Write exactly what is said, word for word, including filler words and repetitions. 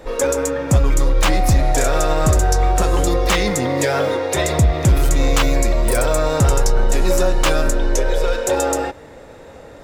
Оно внутри тебя, оно внутри меня. Змеиный я, день изо дня.